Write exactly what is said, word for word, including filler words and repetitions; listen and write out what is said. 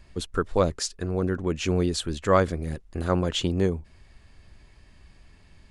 was perplexed and wondered what Julius was driving at and how much he knew.